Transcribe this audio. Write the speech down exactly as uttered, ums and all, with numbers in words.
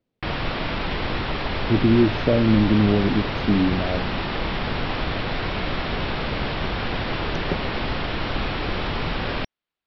Rydw i eisiau mynd yn ôl i'r tŷ nawr.